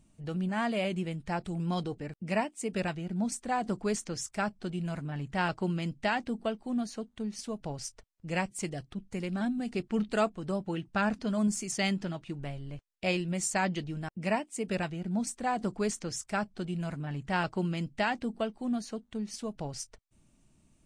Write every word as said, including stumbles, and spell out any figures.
Addominale è diventato un modo per grazie per aver mostrato questo scatto di normalità, ha commentato qualcuno sotto il suo post, grazie da tutte le mamme che purtroppo dopo il parto non si sentono più belle, è il messaggio di una grazie per aver mostrato questo scatto di normalità, ha commentato qualcuno sotto il suo post.